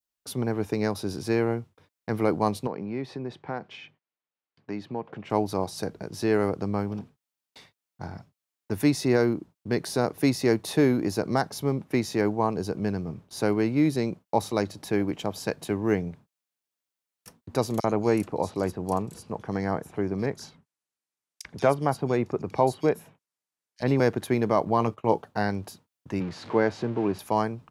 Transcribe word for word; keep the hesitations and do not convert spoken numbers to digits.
and everything else is at zero. Envelope one's not in use in this patch. These mod controls are set at zero at the moment. Uh, the V C O mixer, V C O two is at maximum, V C O one is at minimum. So we're using oscillator two, which I've set to ring. It doesn't matter where you put oscillator one, it's not coming out through the mix. It does matter where you put the pulse width. Anywhere between about one o'clock and the square symbol is fine.